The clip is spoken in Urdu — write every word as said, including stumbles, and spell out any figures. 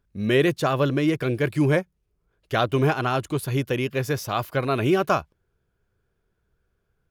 میرے چاول میں یہ کنکر کیوں ہے؟ کیا تمہیں اناج کو صحیح طریقے سے صاف کرنا نہیں آتا؟